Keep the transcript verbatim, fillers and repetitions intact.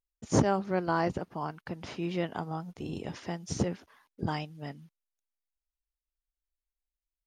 itself relies upon confusion among the offensive linemen.